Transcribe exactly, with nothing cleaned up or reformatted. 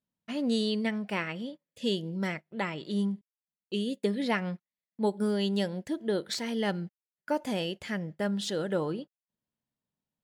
Ái nhi năng cải, thiện mạc đại yên. Ý tứ rằng, một người nhận thức được sai lầm, có thể thành tâm sửa đổi.